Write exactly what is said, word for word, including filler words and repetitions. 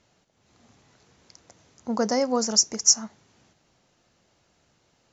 угадай возраст певца